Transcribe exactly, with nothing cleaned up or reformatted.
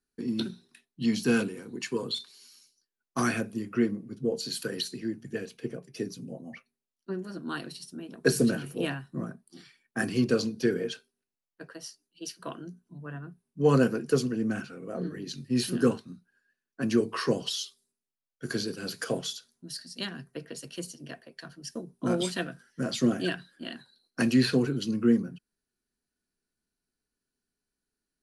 that you used earlier, which was, I had the agreement with what's his face that he would be there to pick up the kids and whatnot. Well, it wasn't mine, it was just a made up. It's the metaphor. Yeah. Right. And he doesn't do it. Because he's forgotten or whatever. Whatever. It doesn't really matter about mm. the reason. He's forgotten. No. And you're cross because it has a cost. Because, yeah, because the kids didn't get picked up from school or that's, whatever. That's right. Yeah, yeah. And you thought it was an agreement.